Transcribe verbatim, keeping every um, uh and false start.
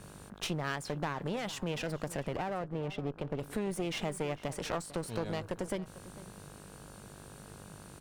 csinálsz, vagy bármi ilyesmi, és azokat szeretnéd eladni, és egyébként vagy a főzéshez értesz, és azt osztod meg, tehát ez egy